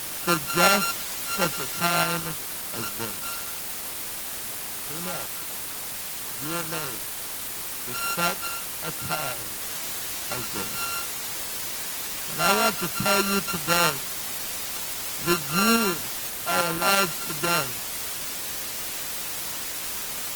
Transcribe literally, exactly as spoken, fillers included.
for just such a time as this. Amen. You are made for such a time as this. And I want to tell you today that you are alive today